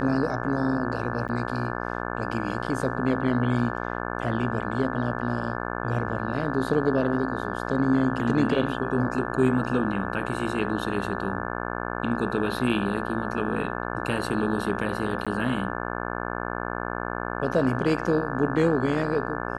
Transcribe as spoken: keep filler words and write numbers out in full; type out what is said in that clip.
अपना अपना घर भरने की लगी हुई है कि सबने अपनी अपनी थैली भरनी है, अपना अपना घर भरना है, दूसरों के बारे में तो कुछ सोचता नहीं है। कितनी करप्शन तो मतलब कोई मतलब नहीं होता किसी से दूसरे से, तो इनको तो बस यही है कि मतलब कैसे लोगों से पैसे हटे जाएं। पता नहीं, पर एक तो बुढ़े हो गए हैं